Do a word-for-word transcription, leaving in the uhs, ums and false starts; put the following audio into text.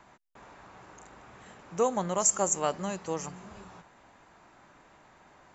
дома ну рассказывай одно и тоже